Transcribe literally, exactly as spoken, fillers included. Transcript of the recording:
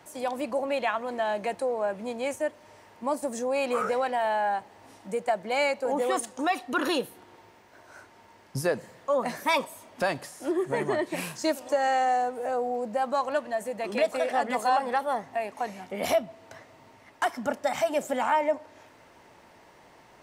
سي اونفي غورمي اللي عملوا لنا جاتو بنين ياسر، منصف جوي اللي هداوا لها دي تابلات وشفت ملك بالرغيف زاد. اوه ثانكس ثانكس فيري ماتش. شفت ودابور لبنى زاد كانت ادوغا. اي قلنا نحب اكبر تحيه في العالم